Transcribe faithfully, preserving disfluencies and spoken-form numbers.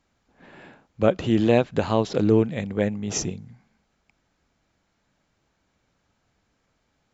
but he left the house alone and went missing